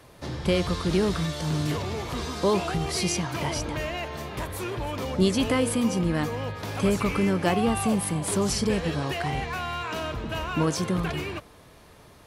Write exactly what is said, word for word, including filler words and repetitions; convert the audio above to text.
帝国両軍ともに多くの死者を出した。二次大戦時には帝国のガリア戦線総司令部が置かれ、文字通り